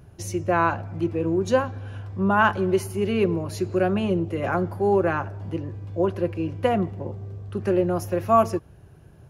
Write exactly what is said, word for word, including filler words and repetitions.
Università di Perugia, ma investiremo sicuramente ancora, del, oltre che il tempo, tutte le nostre forze